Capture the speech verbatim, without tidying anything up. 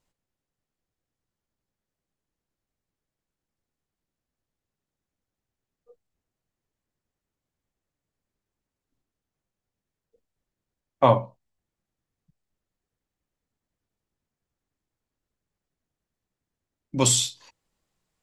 اه. بص،